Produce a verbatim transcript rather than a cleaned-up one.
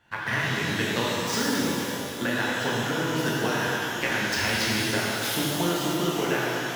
อาหารเป็นต้นซึ่งหลายๆคนเริ่มรู้สึกว่าการใช้ชีวิตแบบซูเปอร์ซูเปอร์โปรดักต์